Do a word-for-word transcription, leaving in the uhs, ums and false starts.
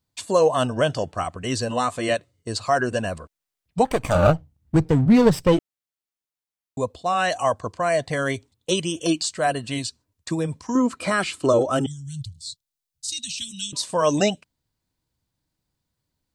flow on rental properties in Lafayette is harder than ever. Book a tour with the real estate to apply our proprietary eighty-eight strategies to improve cash flow on your rentals. See the show notes for a link